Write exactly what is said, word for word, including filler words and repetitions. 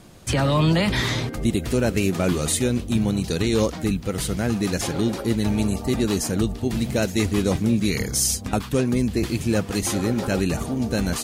¿Hacia dónde? Directora de Evaluación y Monitoreo del Personal de la Salud en el Ministerio de Salud Pública desde dos mil diez. Actualmente es la presidenta de la Junta Nacional